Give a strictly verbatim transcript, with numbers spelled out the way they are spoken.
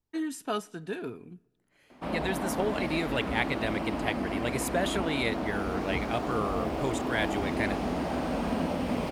What are you supposed to do? Yeah, there's this whole idea of like academic integrity, like especially at your like upper postgraduate kind of